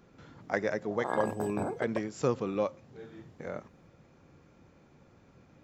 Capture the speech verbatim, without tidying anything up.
I can I can whack one hole and they serve a lot. Yeah.